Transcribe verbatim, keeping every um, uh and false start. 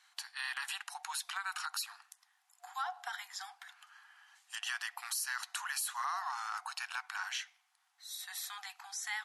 Et la ville propose plein d'attractions. Quoi, par exemple? Il y a des concerts tous les soirs à côté de la plage. Ce sont des concerts